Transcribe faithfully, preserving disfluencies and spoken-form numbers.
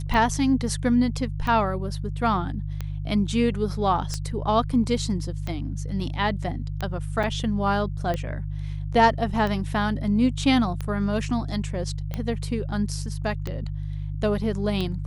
passing discriminative power was withdrawn, and Jude was lost to all conditions of things in the advent of a fresh and wild pleasure, that of having found a new channel for emotional interest hitherto unsuspected, though it had lain